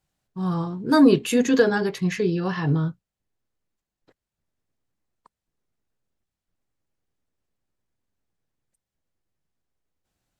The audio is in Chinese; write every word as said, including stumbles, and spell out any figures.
哦，那你居住的那个城市也有海吗？